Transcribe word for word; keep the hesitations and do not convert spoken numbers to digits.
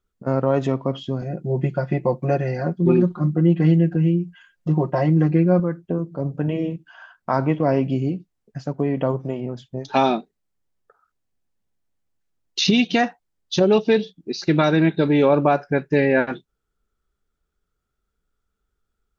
Roy Jacobs जो है वो भी काफी पॉपुलर है यार। तो मतलब कंपनी कहीं ना कहीं, देखो टाइम लगेगा बट कंपनी आगे तो आएगी ही, ऐसा कोई डाउट नहीं है उसमें। हाँ ठीक है, चलो फिर इसके बारे में कभी और बात करते हैं यार।